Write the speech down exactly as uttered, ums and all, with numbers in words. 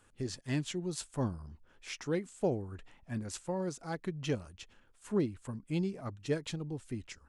His answer was firm, straightforward, and as far as I could judge, free from any objectionable feature.